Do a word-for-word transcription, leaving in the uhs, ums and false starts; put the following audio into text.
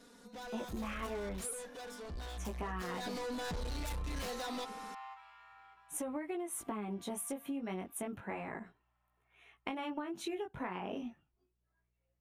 It matters to God. So we're going to spend just a few minutes in prayer. And I want you to pray